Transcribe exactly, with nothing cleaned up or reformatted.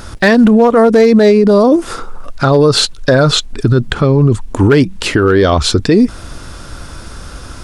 "And what are they made of?" Alice asked in a tone of great curiosity.